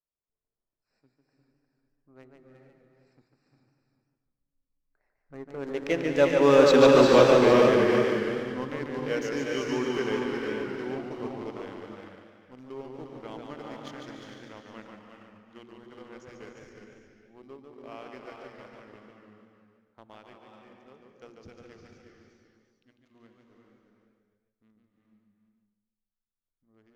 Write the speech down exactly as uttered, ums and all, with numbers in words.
वही तो, लेकिन जब शिला प्रभुपाद उन्होंने ऐसे जो रोड पे रहते थे लोगों को भक्त बनाया, उन लोगों को ब्राह्मण भिक्षु ब्राह्मण जो लोग ऐसे रहते थे वो लोग आगे जाकर ब्राह्मण हमारे कल्चर के